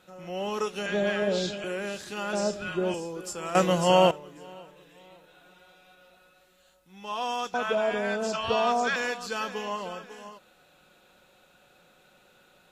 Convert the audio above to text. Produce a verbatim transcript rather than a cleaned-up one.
مرغ عشق خسته و تنها مادر تازه جوان